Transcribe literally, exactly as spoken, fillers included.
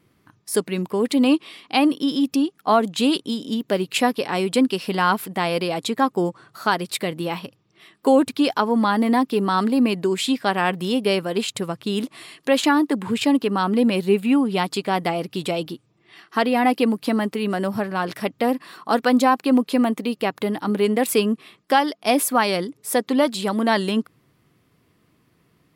Supreme court ने N E E T और जे ई ई परीक्षा के आयोजन के खिलाफ दायर याचिका को खारिज कर दिया है। कोर्ट की अवमानना के मामले में दोषी करार दिए गए वरिष्ठ वकील प्रशांत भूषण के मामले में रिव्यू याचिका दायर की जाएगी। हरियाणा के मुख्यमंत्री मनोहर लाल खट्टर और पंजाब के मुख्यमंत्री कैप्टन अमरिंदर सिंह कल S Y L Sutlej Yamuna link